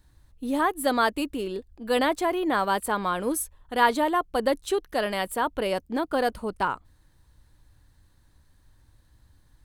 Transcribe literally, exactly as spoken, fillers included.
ह्याच जमातीतील गणाचारी नावाचा माणूस राजाला पदच्युत करण्याचा प्रयत्न करत होता.